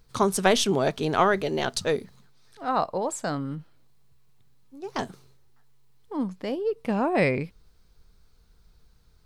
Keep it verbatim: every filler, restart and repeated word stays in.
conservation work in Oregon now too. Oh, awesome. Yeah. Oh, there you go.